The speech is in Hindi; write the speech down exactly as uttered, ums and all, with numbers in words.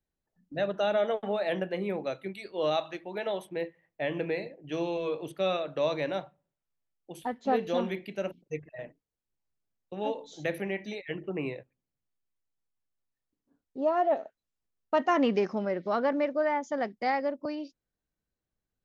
मैं बता रहा ना, वो एंड नहीं होगा, क्योंकि वो आप देखोगे ना उसमें, एंड में जो उसका डॉग है ना, अच्छा उसने अच्छा। जॉन विक की तरफ देखा है, तो वो अच्छा डेफिनेटली एंड तो नहीं है। यार, पता नहीं, देखो मेरे को, अगर मेरे को तो ऐसा लगता है, अगर कोई